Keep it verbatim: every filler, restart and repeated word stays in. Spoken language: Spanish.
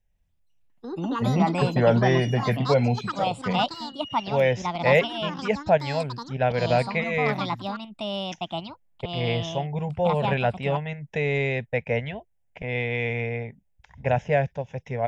¿Mm? Festival de, ¿Festival de, de, de qué tipo de música? Pues okay. es indie español. Pues y la verdad es que, indie español. Y la verdad son que... Son grupos relativamente pequeños. Que eh, son grupos relativamente pequeños que gracias a estos festivales